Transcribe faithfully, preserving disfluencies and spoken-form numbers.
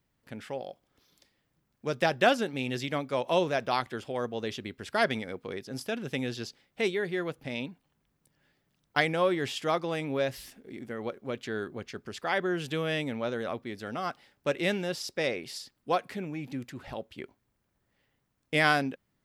control. What that doesn't mean is you don't go, oh, that doctor's horrible, they should be prescribing you opioids. Instead of the thing is just, hey, you're here with pain. I know you're struggling with either what, what your what your prescriber is doing and whether opioids or not, but in this space, what can we do to help you? And